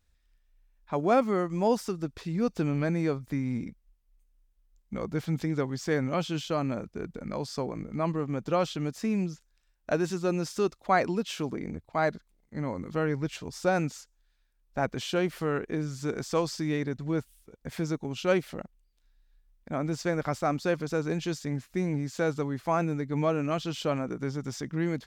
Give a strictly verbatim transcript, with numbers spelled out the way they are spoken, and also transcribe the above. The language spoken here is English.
However, most of the piyutim and many of the you know, different things that we say in Rosh Hashanah and also in a number of midrashim, it seems that this is understood quite literally, in a quite, you know, in a very literal sense, that the shofar is associated with a physical shofar. You know, in this vein, the Chassam Sofer says an interesting thing. He says that we find in the Gemara in Rosh Hashanah that there's a disagreement